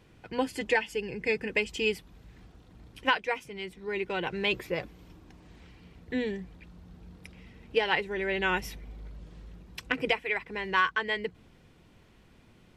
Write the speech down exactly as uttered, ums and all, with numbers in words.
mustard dressing and coconut based cheese. That dressing is really good, that makes it. Mmm. Yeah, that is really, really nice. I could definitely recommend that. And then the